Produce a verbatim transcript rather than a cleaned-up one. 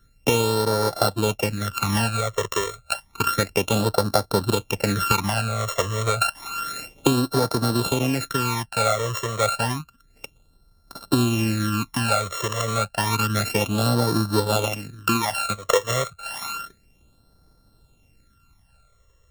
por hablo con mi familia porque, por cierto, tengo contacto directo con mis hermanos, amigos, y lo que me dijeron es que quedaron sin razón y, y al final no pudieron hacer nada y llevaban días sin comer.